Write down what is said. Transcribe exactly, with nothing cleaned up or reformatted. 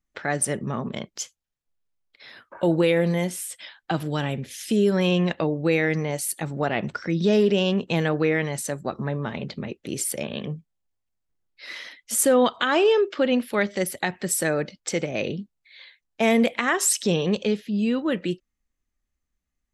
present moment. Awareness of what I'm feeling, awareness of what I'm creating, and awareness of what my mind might be saying. So I am putting forth this episode today and asking if you would be